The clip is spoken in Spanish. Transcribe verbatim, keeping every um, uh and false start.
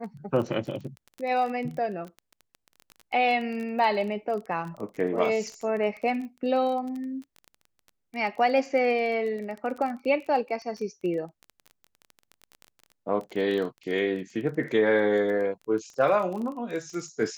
De momento no. Em, vale, me toca. Ok, Pues, vas. por ejemplo, mm, mira, ¿cuál es el mejor concierto al que has asistido? Ok, ok. Fíjate que pues cada uno es especial.